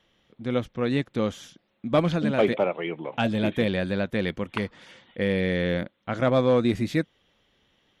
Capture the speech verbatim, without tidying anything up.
de los proyectos... Vamos al de, la te- para reírlo. al de la sí, tele, sí. al de la tele, porque eh, has grabado diecisiete